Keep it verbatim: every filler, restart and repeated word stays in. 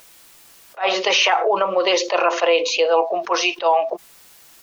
Vaig deixar una modesta referència del compositor en